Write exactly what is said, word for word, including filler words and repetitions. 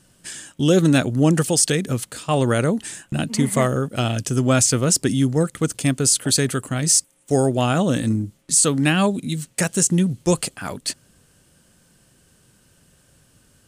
live in that wonderful state of Colorado, not too far uh, to the west of us, but you worked with Campus Crusade for Christ for a while, and so now you've got this new book out.